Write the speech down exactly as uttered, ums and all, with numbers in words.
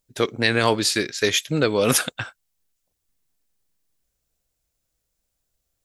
Çok nene hobisi seçtim de bu arada.